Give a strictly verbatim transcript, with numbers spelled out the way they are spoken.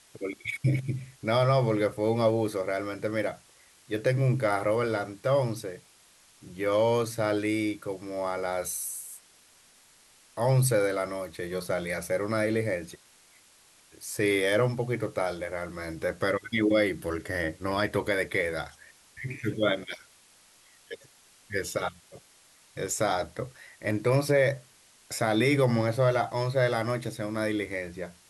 Porque- No, no, porque fue un abuso realmente. Mira, yo tengo un carro, ¿verdad? Entonces, yo salí como a las once de la noche, yo salí a hacer una diligencia. Sí, era un poquito tarde realmente, pero anyway, porque no hay toque de queda. Bueno, exacto, exacto. Entonces, salí como eso de las once de la noche a hacer una diligencia.